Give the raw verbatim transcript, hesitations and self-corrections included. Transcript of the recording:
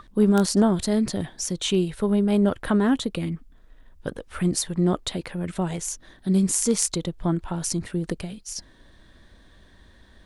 "We must not enter," said she, "for we may not come out again." But the prince would not take her advice, and insisted upon passing through the gates.